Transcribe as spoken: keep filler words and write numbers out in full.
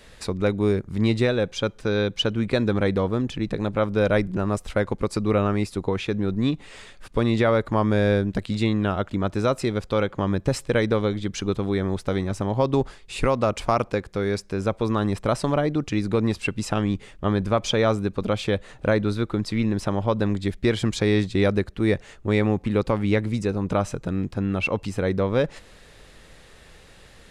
Jest odległy w niedzielę przed, przed weekendem rajdowym, czyli tak naprawdę rajd dla nas trwa jako procedura na miejscu około siedmiu dni. W poniedziałek mamy taki dzień na aklimatyzację, we wtorek mamy testy rajdowe, gdzie przygotowujemy ustawienia samochodu. Środa, czwartek to jest zapoznanie z trasą rajdu, czyli zgodnie z przepisami mamy dwa przejazdy po trasie rajdu zwykłym cywilnym samochodem, gdzie w pierwszym przejeździe ja dyktuję mojemu pilotowi, jak widzę tą trasę, ten, ten nasz opis rajdowy.